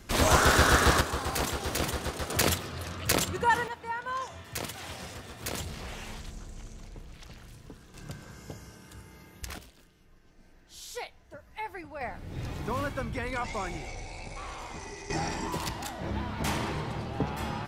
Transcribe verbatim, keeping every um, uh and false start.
You got enough ammo? Shit, they're everywhere. Don't let them gang up on you.